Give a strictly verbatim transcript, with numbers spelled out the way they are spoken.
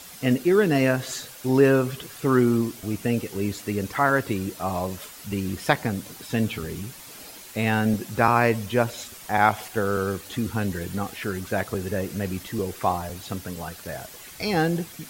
And Irenaeus lived through, we think at least, the entirety of the second century and died just after two hundred, not sure exactly the date, maybe two oh five, something like that. And